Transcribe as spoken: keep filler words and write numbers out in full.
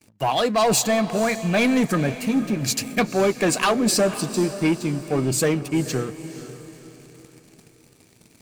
volleyball standpoint, mainly from a teaching standpoint, because I was substitute teaching for the same teacher